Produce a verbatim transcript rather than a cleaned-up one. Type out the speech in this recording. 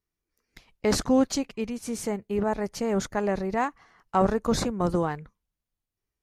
Esku hutsik iritsi zen Ibarretxe Euskal Herrira, aurreikusi moduan.